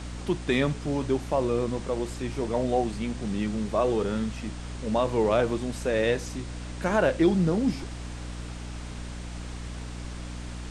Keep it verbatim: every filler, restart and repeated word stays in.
muito tempo de eu falando pra você jogar um LOLzinho comigo, um Valorant, um Marvel Rivals, um C S. Cara, eu não...